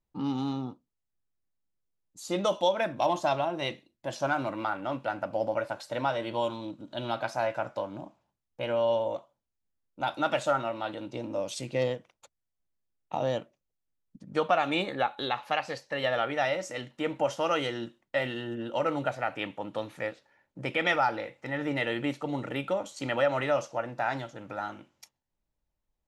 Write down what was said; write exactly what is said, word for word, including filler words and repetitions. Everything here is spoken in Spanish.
Mm, siendo pobre, vamos a hablar de persona normal, ¿no? En plan, tampoco pobreza extrema de vivo en, un- en una casa de cartón, ¿no? Pero una, una persona normal, yo entiendo. Sí que, a ver, yo para mí la, la frase estrella de la vida es el tiempo es oro y el, el oro nunca será tiempo. Entonces, ¿de qué me vale tener dinero y vivir como un rico si me voy a morir a los cuarenta años? En plan...